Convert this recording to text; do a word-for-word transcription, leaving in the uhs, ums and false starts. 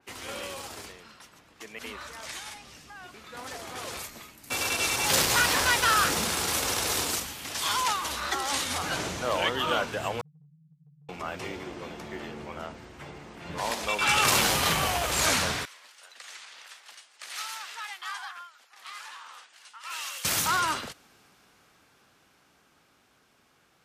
Grenade, grenade. Grenade. Keep throwing it low. No, the only reason I did, I want I knew he was going to shoot it when I, I don't know.